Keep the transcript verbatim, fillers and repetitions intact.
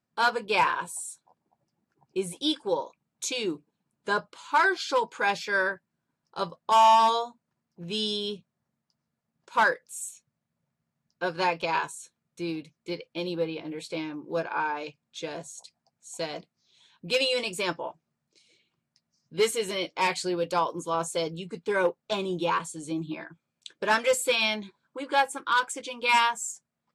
of a gas is equal to the partial pressure of all the parts of that gas. Dude, did anybody understand what I just said? I'm giving you an example. This isn't actually what Dalton's law said. You could throw any gases in here. But I'm just saying we've got some oxygen gas.